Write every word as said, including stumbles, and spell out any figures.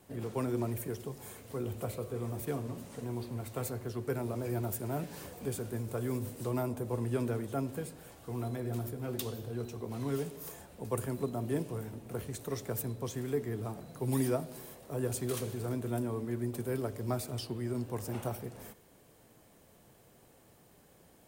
y lo pone de manifiesto pues las tasas de donación, ¿no? Tenemos unas tasas que superan la media nacional de setenta y uno donantes por millón de habitantes, con una media nacional de cuarenta y ocho coma nueve, o por ejemplo también pues registros que hacen posible que la comunidad haya sido precisamente el año dos mil veintitrés la que más ha subido en porcentaje